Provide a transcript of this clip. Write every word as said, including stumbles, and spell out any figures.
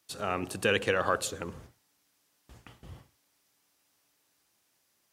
um, to dedicate our hearts to him.